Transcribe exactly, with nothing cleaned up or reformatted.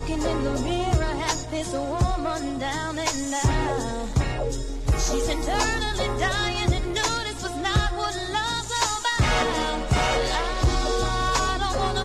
Looking in the mirror, half this woman down and out. She's internally dying and knew this was not what love's about.